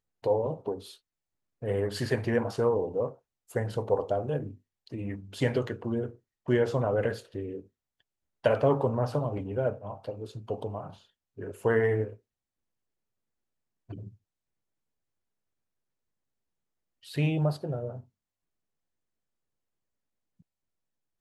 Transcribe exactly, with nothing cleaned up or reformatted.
todo, pues eh, sí sentí demasiado dolor, fue insoportable y, y siento que pude, pudiesen haber este, tratado con más amabilidad, ¿no? Tal vez un poco más. Eh, fue, sí, más que nada.